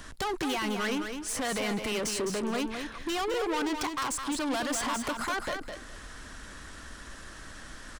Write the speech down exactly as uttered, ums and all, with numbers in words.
"Don't be angry," said Anthea soothingly. "We only wanted to ask you to let us have the carpet."